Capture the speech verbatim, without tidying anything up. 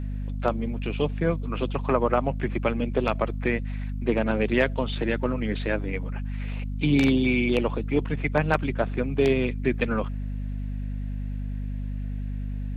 también muchos socios. Nosotros colaboramos principalmente en la parte de ganadería con SERIA con la Universidad de Évora. Y el objetivo principal es la aplicación de, de tecnología